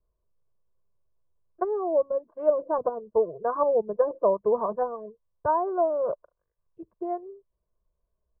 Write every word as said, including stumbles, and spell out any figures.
没有，我们只有下半部，然后我们在首都好像待了一天，